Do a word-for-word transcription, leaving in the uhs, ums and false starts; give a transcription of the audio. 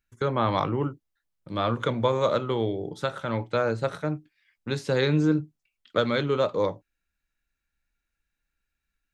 كده مع معلول. معلول كان بره، قال له سخن وبتاع، سخن ولسه هينزل، قام قايل له لا اقعد.